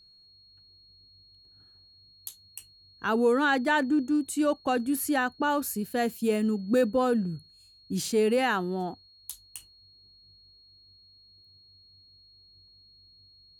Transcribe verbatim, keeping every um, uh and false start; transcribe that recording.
Àwòrán ajá dúdú tí ó kọjú sí apá òsì fẹ́ fi ẹnu gbé bọ́ọ̀lù ìṣeré àwọn